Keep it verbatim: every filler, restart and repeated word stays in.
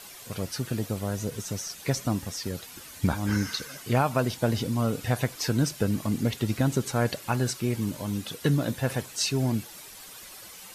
oder zufälligerweise ist das gestern passiert. Na. Und ja, weil ich, weil ich immer Perfektionist bin und möchte die ganze Zeit alles geben und immer in Perfektion.